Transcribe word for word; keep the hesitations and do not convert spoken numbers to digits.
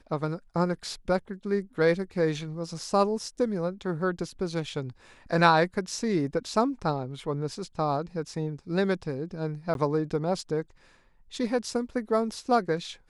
of an unexpectedly great occasion was a subtle stimulant to her disposition, and I could see that sometimes when Missus Todd had seemed limited and heavily domestic, she had simply grown sluggish